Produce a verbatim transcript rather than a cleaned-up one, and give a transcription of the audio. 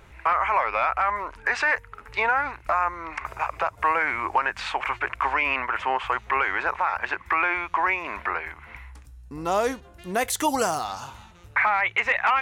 Uh, hello there. Um, is it, you know, um, that, that blue when it's sort of a bit green but it's also blue? Is it that? Is it blue, green, blue? No. Next caller. Hi, is it... I